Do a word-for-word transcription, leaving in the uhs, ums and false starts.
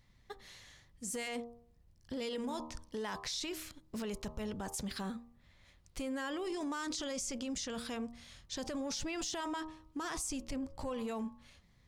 זה ללמוד להקשיב ולטפל בעצמך. תנהלו יומן של ההישגים שלכם, שאתם רושמים שם מה עשיתם כל יום.